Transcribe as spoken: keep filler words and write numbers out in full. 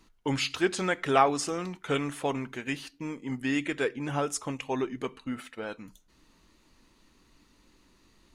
Umstrittene Klauseln können von Gerichten im Wege der Inhaltskontrolle überprüft werden.